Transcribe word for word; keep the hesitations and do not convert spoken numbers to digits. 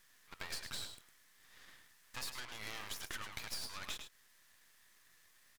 Basics. This menu here is the drum kit selection.